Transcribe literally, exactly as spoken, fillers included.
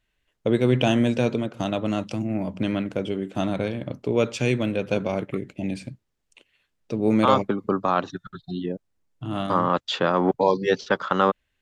कभी कभी टाइम मिलता है तो मैं खाना बनाता हूँ अपने मन का, जो भी खाना रहे तो वो अच्छा ही बन जाता है बाहर के खाने से। तो वो मेरा। हाँ बिल्कुल, बाहर से तो सही है। हाँ। हाँ अच्छा, वो भी अच्छा खाना